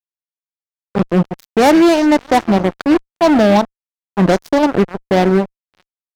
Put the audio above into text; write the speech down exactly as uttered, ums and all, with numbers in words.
Us ynvestearje yn de technology fan moarn en dat sil him útbetelje.